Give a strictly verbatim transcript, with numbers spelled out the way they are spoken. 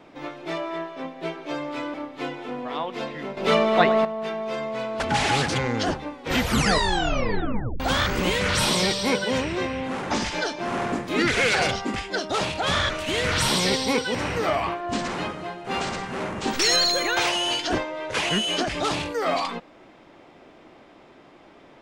Round two, fight.